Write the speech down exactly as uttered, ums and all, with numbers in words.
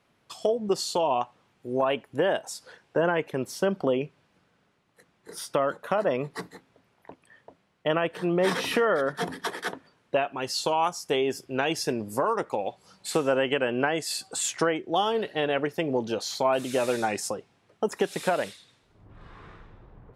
hold the saw like this. Then I can simply start cutting, and I can make sure that my saw stays nice and vertical so that I get a nice straight line and everything will just slide together nicely. Let's get to cutting.